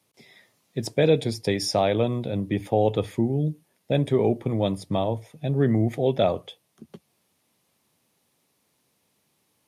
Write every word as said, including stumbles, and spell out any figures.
It's better to stay silent and be thought a fool than to open one's mouth and remove all doubt.